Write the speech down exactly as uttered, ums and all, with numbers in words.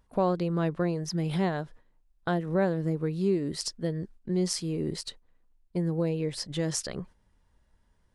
quality my brains may have, I'd rather they were used than misused in the way you're suggesting.